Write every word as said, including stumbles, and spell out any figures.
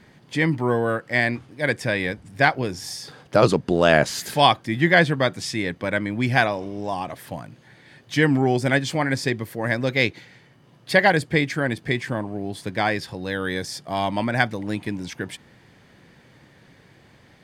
Jim Breuer, and I got to tell you, that was... That was a blast. Fuck, dude. You guys are about to see it, but, I mean, we had a lot of fun. Jim rules, and I just wanted to say beforehand, look, hey, check out his Patreon. His Patreon rules. The guy is hilarious. Um, I'm going to have the link in the description.